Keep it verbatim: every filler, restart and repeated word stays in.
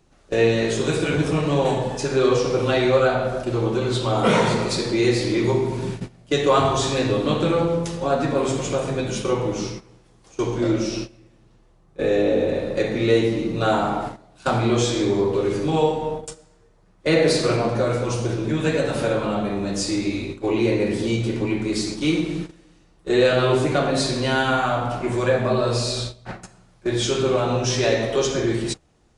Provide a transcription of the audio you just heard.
Ε, στο δεύτερο ημίχρονο, ξέρετε, όσο περνάει η ώρα και το αποτέλεσμα σε πιέζει λίγο και το άγχος είναι εντονότερο, ο αντίπαλος προσπαθεί με τους τρόπους τους οποίους ε, επιλέγει να χαμηλώσει λίγο το ρυθμό. Έπεσε πραγματικά ο ρυθμός του παιχνιδιού, δεν καταφέραμε να μείνουμε έτσι πολύ ενεργοί και πολύ πιεστικοί. Ε, αναλωθήκαμε σε μια κυκλοφορία μπάλας περισσότερο ανούσια εκτός περιοχής.